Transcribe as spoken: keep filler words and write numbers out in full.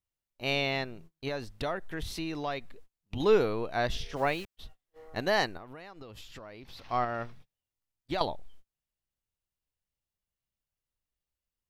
and he has darker sea-like blue as stripes, and then around those stripes are yellow.